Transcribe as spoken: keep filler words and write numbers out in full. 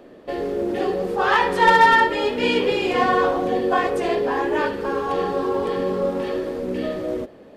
Fuata Biblia upate baraka.